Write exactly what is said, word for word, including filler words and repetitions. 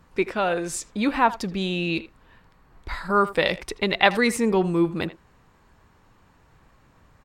because you have to be perfect in every single movement